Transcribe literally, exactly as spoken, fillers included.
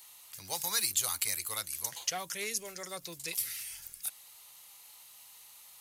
Un buon pomeriggio anche Enrico Radivo. Ciao Chris, buongiorno a tutti.